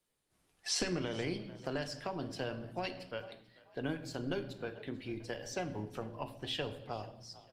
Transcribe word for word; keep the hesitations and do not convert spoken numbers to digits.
Similarly, the less common term whitebook denotes a notebook computer assembled from off-the-shelf parts.